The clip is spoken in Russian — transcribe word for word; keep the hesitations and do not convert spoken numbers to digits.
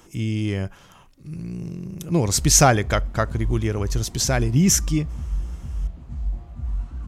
и ну, расписали, как, как регулировать, расписали риски.